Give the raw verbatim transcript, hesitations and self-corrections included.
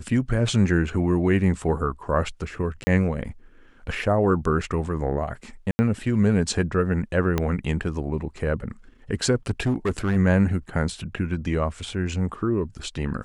A few passengers who were waiting for her crossed the short gangway. A shower burst over the lock, and in a few minutes had driven everyone into the little cabin, except the two or three men who constituted the officers and crew of the steamer.